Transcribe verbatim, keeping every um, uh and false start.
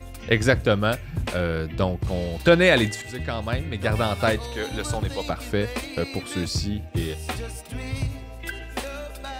Exactement. Euh, donc, on tenait à les diffuser quand même, mais gardez en tête que le son n'est pas parfait euh, pour ceux-ci. Et